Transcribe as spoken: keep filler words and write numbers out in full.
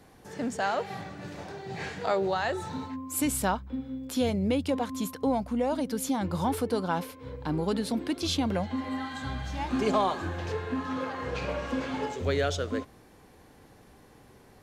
Himself? Or was? C'est ça. Tien, make-up artiste haut en couleur, est aussi un grand photographe, amoureux de son petit chien blanc. Je voyage avec.